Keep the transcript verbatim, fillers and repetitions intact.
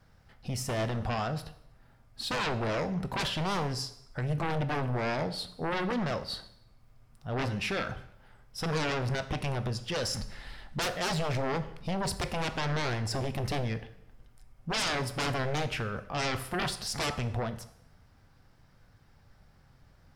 he said, and paused. So, Will, the question is, are you going to build walls or windmills? I wasn't sure. Somehow I was not picking up his gist. But as usual, he was picking up on mine, so he continued. Walls, by their nature, are forced stopping points.